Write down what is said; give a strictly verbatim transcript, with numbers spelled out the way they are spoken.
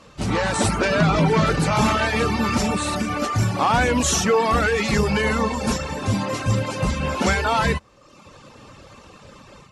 Yes, there were times, I'm sure you knew, when I